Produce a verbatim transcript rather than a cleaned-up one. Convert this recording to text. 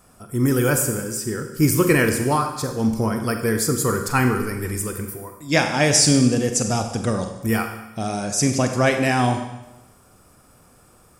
Emilio Estevez here. He's looking at his watch at one point, like there's some sort of timer thing that he's looking for. Yeah, I assume that it's about the girl. Yeah. Uh, it seems like right now,